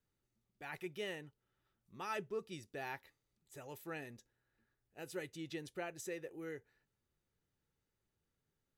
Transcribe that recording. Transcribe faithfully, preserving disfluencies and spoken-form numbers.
Back again. MyBookie's back. Tell a friend. That's right, D J's proud to say that we're